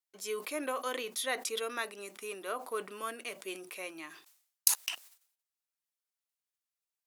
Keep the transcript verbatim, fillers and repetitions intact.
jiw kendo orit ratiro mag nyithindo kod mon e piny Kenya.